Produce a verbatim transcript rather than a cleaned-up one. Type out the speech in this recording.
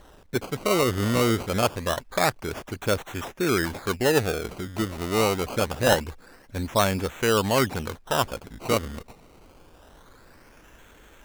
It's the fellow who knows enough about practice to test his theories for blowholes who gives the world a step ahead and finds a fair margin of profit in government.